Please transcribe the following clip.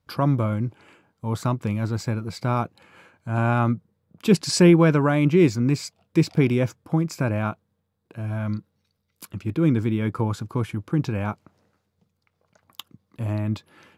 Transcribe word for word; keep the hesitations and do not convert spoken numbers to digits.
trombone or something, as I said at the start, um, just to see where the range is. And this, this P D F points that out. Um, if you're doing the video course, of course, you'll print it out and